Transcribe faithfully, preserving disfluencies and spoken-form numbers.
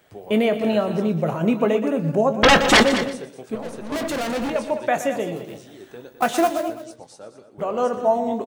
इन्हें अपनी आमदनी बढ़ानी पड़ेगी और एक बहुत बड़ा चैलेंज है, चलाने के लिए आपको पैसे चाहिए होते हैं। Ashraf Ghani dollar pound